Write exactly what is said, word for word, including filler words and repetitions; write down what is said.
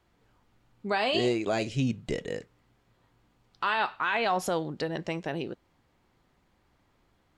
Right? It, like, he did it. I I also didn't think that he was.